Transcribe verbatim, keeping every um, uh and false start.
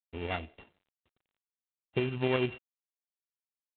light. His voice